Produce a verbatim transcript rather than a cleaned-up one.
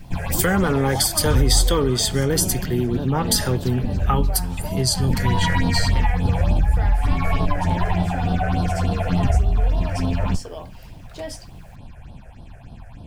Furman likes to tell his stories realistically, with maps helping out his locations. Just